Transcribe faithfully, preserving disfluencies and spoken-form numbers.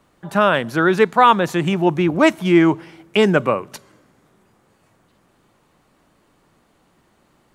times. There is a promise that he will be with you in the boat.